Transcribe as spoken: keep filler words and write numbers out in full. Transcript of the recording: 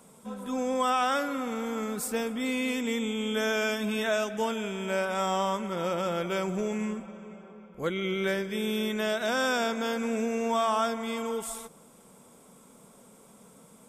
صدوا عن سبيل الله أضل أعمالهم والذين آمنوا وعملوا الصالحات